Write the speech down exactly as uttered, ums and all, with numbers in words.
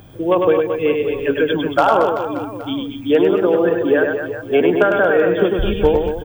Cuba pues eh, el resultado, y, y bien lo que vos decías, Denis a través de su equipo